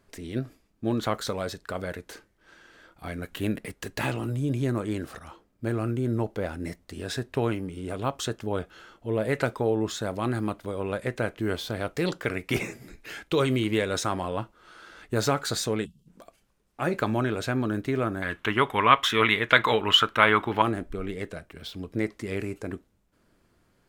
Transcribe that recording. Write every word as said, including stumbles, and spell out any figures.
Tiin mun saksalaiset kaverit ainakin, että täällä on niin hieno infra. Meillä on niin nopea netti ja se toimii ja lapset voi olla etäkoulussa ja vanhemmat voi olla etätyössä ja telkkarikin toimii vielä samalla. Ja Saksassa oli aika monilla semmoinen tilanne, että joko lapsi oli etäkoulussa tai joku vanhempi oli etätyössä, mutta netti ei riittänyt